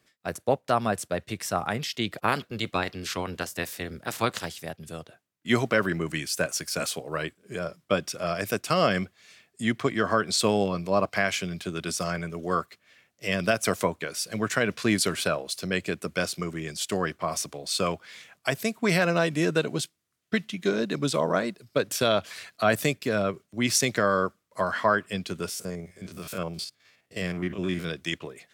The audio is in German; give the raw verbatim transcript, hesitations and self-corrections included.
Als Bob damals bei Pixar einstieg, ahnten die beiden schon, dass der Film erfolgreich werden würde. You hope every movie is that successful, right? Yeah. But uh, at the time, you put your heart and soul and a lot of passion into the design and the work, and that's our focus. And we're trying to please ourselves to make it the best movie and story possible. So I think we had an idea that it was pretty good. It was all right. But uh, I think uh, we sink our, our heart into this thing, into the films, and we believe in it deeply.